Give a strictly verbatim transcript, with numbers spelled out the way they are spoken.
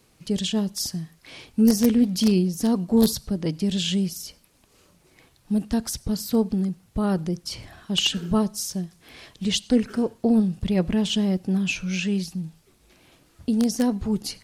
держаться. Не за людей, за Господа держись. Мы так способны падать, ошибаться. Лишь только Он преображает нашу жизнь. И не забудь,